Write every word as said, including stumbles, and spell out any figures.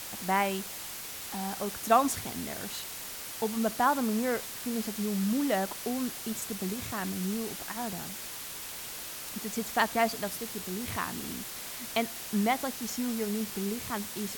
bij uh, ook transgenders. Op een bepaalde manier vinden ze het heel moeilijk om iets te belichamen hier op aarde. Want het zit vaak juist in dat stukje belichaming. En met dat je ziel hier niet belichaamd is